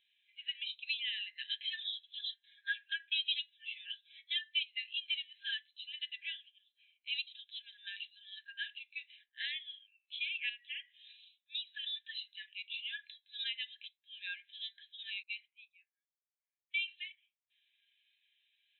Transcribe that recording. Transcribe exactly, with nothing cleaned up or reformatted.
Sizinmiş gibi ilerledi. Akşam oldu falan. Artık nakliyeciyle konuşuyoruz. Neredeyse indirimli saat içinde dedi biliyor musunuz? Ev içi toplamadım ben şu zamana kadar. Çünkü en şey erken Nisan'la taşıyacağım diye düşünüyorum. Toplamaya da vakit bulmuyorum falan kafama estiği gibi. Neyse.